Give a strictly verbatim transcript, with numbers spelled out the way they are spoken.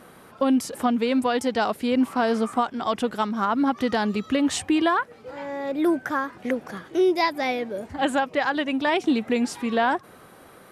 Und von wem wollt ihr da auf jeden Fall sofort ein Autogramm haben? Habt ihr da einen Lieblingsspieler? Äh, Luca. Luca. Derselbe. Also habt ihr alle den gleichen Lieblingsspieler?